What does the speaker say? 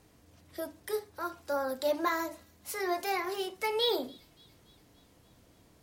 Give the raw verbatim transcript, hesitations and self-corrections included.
服を届けます。すべての人に